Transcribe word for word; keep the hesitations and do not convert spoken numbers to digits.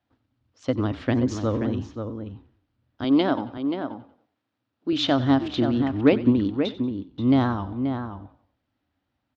said my friend slowly. slowly. I know, I know. We shall have we to shall eat have red, to meat, red meat now, now.